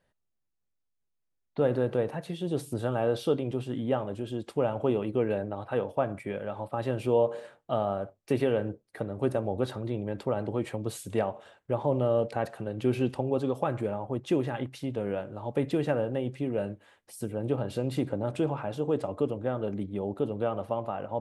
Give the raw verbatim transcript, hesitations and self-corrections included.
对对对，他其实就死神来的设定就是一样的，就是突然会有一个人，然后他有幻觉，然后发现说，呃，这些人可能会在某个场景里面突然都会全部死掉，然后呢，他可能就是通过这个幻觉，然后会救下一批的人，然后被救下来的那一批人，死神就很生气，可能最后还是会找各种各样的理由、各种各样的方法，然后